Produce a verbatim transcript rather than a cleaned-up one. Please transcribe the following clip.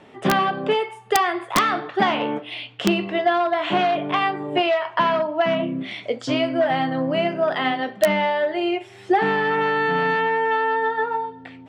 Top it, dance and play, keeping all the hate and fear away. A jiggle and a wiggle and a belly flop.